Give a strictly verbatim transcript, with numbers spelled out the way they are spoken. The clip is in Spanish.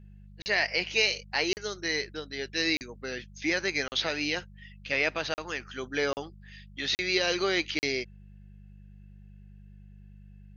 O sea, es que ahí es donde, donde yo te digo, pero fíjate que no sabía qué había pasado con el Club León. Yo sí vi algo de que